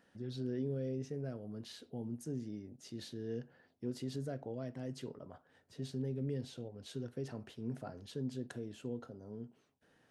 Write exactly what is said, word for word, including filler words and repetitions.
就是因为现在我们吃我们自己其实，尤其是在国外待久了嘛，其实那个面食我们吃的非常频繁，甚至可以说可能